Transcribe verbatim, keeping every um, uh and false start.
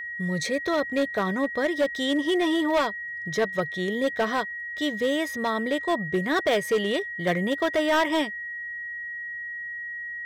मुझे तो अपने कानों पर यकीन ही नहीं हुआ जब वकील ने कहा कि वे इस मामले को बिना पैसे लिए लड़ने को तैयार हैं।